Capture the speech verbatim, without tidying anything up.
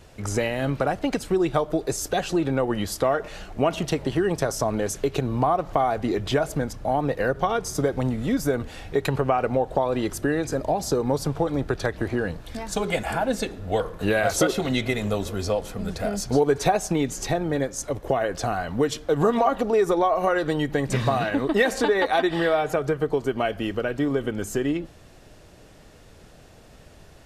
exam, but I think it's really helpful, especially to know where you start. Once you take the hearing tests on this, it can modify the adjustments on the AirPods so that when you use them, it can provide a more quality experience and also, most importantly, protect your hearing. Yeah. So again, how does it work? Yeah, especially so, when you're getting those results from the mm-hmm. test. Well, the test needs ten minutes of quiet time, which remarkably is a lot harder than you think to find. Yesterday, I didn't realize how difficult it might be, but I do live in the city.